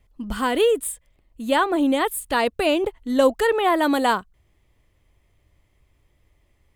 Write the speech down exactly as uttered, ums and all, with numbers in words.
भारीच! या महिन्यात स्टायपेंड लवकर मिळाला मला!